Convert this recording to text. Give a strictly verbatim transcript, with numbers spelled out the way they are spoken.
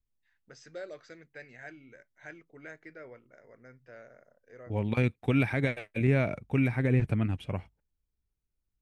بس بقى الاقسام التانية، هل هل كلها كده ولا ولا انت ايه رايك في الموضوع؟ والله كل حاجه ليها كل حاجه ليها ثمنها بصراحه.